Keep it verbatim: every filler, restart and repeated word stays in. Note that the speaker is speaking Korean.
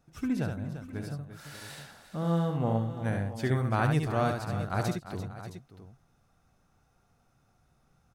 풀리잖아요. 그래서 어, 뭐 네, 지금은 많이 돌아왔지만 아직도